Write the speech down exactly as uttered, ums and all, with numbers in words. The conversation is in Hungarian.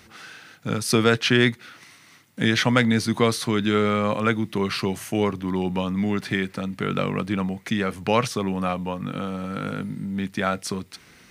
szövetség, és ha megnézzük azt, hogy a legutolsó fordulóban múlt héten például a Dinamo Kijev Barcelonában mit játszott,